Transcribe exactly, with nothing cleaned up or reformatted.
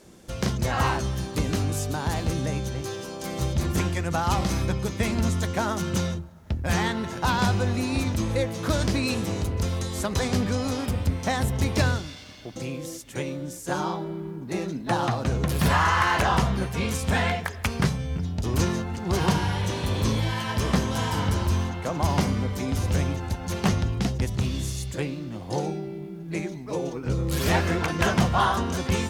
I've been smiling lately, thinking about the good things to come, and I believe it could be something good has begun. Oh, peace train sounding louder, ride on the peace train. Ooh, ooh, ooh. Come on, the peace train. It's peace train, holy roller. Everyone jump upon the peace